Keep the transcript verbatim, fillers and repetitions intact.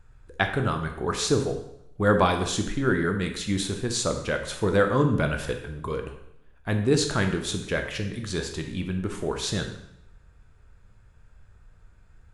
economic or civil, whereby the superior makes use of his subjects for their own benefit and good, and this kind of subjection existed even before sin.